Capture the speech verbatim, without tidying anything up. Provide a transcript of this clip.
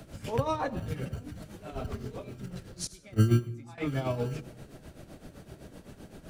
Hold on. Uh, I know.